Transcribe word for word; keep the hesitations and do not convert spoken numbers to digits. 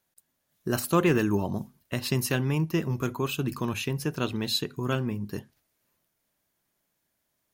La storia dell'uomo è essenzialmente un percorso di conoscenze trasmesse oralmente.